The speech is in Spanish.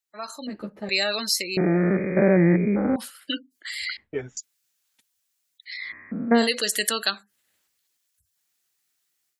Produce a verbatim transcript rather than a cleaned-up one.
trabajo me costaría conseguir. Yes. Vale, pues te toca.